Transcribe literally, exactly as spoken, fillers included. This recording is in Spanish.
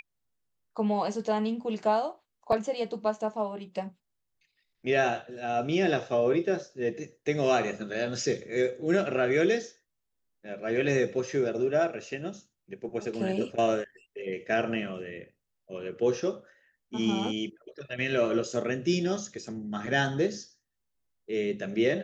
como eso te han inculcado, ¿cuál sería tu pasta favorita? Mira, la mía, las favoritas, eh, te- tengo varias en realidad, no sé. Eh, uno, ravioles, eh, ravioles de pollo y verdura rellenos. Después puede ser Ok, con un estofado de, de carne o de, o de pollo. ajá, Y me gustan también lo- los sorrentinos, que son más grandes, eh, también.